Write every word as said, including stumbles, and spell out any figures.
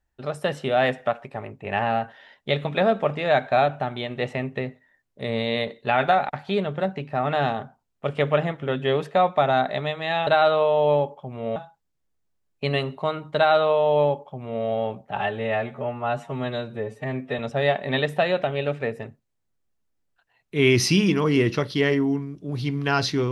El resto de ciudades prácticamente nada. Y el complejo deportivo de acá también decente. Eh, la verdad, aquí no he practicado nada. Porque, por ejemplo, yo he buscado para M M A, he encontrado como y no he encontrado como, dale, algo más o menos decente. No sabía, en el estadio también lo ofrecen. Eh, sí, ¿no? Y de hecho aquí hay un, un gimnasio